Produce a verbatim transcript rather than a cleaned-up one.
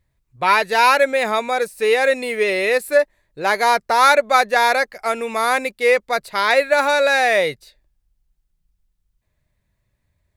बाजारमे हमर शेयर निवेश लगातार बाजारक अनुमानकेँ पछाड़ि रहल अछि।